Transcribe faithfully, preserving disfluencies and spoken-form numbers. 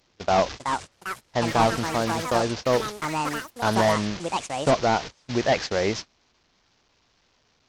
about ten thousand times the size of Salt, and then, and then with X-rays. Got that with X-rays,